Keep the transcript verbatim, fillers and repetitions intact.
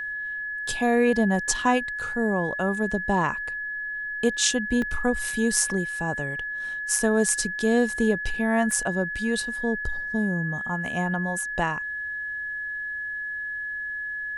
carried in a tight curl over the back. It should be profusely feathered, so as to give the appearance of a beautiful plume on the animal's back.